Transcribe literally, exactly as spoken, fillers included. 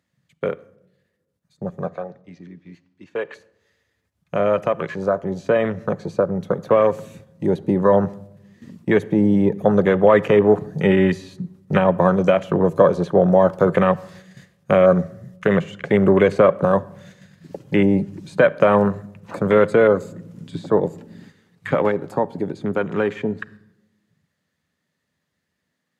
but it's nothing that can easily be, be fixed. Uh, tablets is exactly the same, Nexus seven twenty twelve, U S B ROM. U S B on-the-go Y cable is now behind the dash. All I've got is this one wire poking out. Um, pretty much cleaned all this up now. The step-down converter, I've just sort of cut away at the top to give it some ventilation.